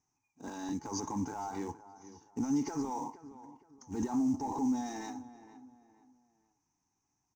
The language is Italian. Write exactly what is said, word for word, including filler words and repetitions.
eh, in caso contrario. In ogni caso vediamo un po' come